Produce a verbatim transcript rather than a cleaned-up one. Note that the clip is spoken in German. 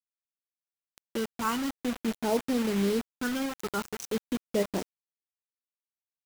Der Kahn ist durch die Taube in der Milchkanne, sodass es richtig kleckert.